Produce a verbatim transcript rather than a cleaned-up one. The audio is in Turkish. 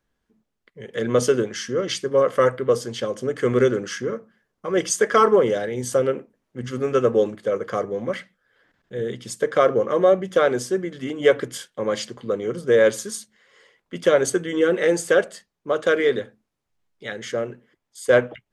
Elmasa dönüşüyor. İşte farklı basınç altında kömüre dönüşüyor. Ama ikisi de karbon yani. İnsanın vücudunda da bol miktarda karbon var. E, ikisi de karbon. Ama bir tanesi bildiğin yakıt amaçlı kullanıyoruz. Değersiz. Bir tanesi de dünyanın en sert materyali. Yani şu an sert